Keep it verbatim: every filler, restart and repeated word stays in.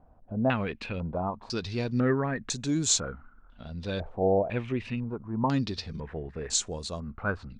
And now it turned out that he had no right to do so, and therefore everything that reminded him of all this was unpleasant.